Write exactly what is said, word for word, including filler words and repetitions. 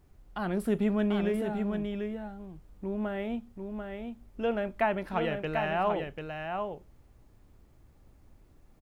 อ่านหนังสือพิมพ์วันนี้หรือยังพิมพ์วันนี้หรือยังรู้ไหมรู้ไหมเรื่องนั้นกลายเป็นข่าวใหญ่ไปแล้วข่าวใหญ่ไปแล้ว